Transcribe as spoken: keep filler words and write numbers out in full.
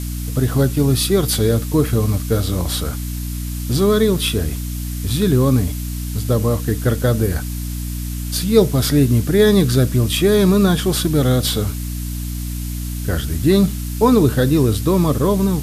Прихватило сердце, и от кофе он отказался. Заварил чай. Зеленый, с добавкой каркаде. Съел последний пряник, запил чаем и начал собираться. Каждый день он выходил из дома ровно в